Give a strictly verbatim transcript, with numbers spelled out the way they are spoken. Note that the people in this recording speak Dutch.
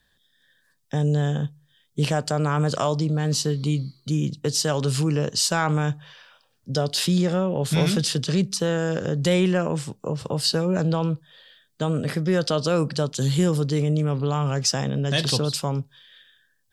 En uh, je gaat daarna met al die mensen die, die hetzelfde voelen samen dat vieren of, mm-hmm. of het verdriet uh, delen of, of, of zo. En dan, dan gebeurt dat ook, dat er heel veel dingen niet meer belangrijk zijn. En dat nee, je een soort van